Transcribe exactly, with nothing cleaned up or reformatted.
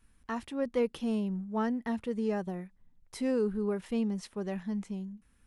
Afterward there came, one after the other, two who were famous for their hunting.